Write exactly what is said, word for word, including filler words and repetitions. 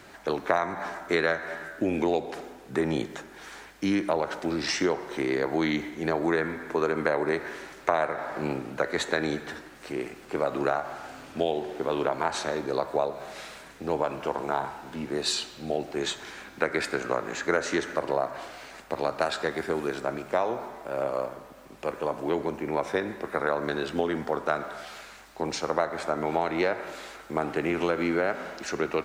El camp era un glop de nit i a l'exposició que avui inaugurem podrem veure part d'aquesta nit que va durar molt, que va durar massa i de la qual no van tornar vives moltes d'aquestes dones. Gràcies per la tasca que feu des d'Amical, perquè la pugueu continuar fent, perquè realment és molt important conservar aquesta memòria, mantenir-la viva i sobretot